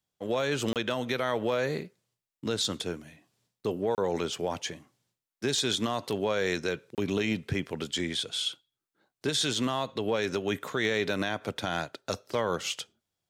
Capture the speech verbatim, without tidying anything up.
ways when we don't get our way, listen to me. The world is watching. This is not the way that we lead people to Jesus. This is not the way that we create an appetite, a thirst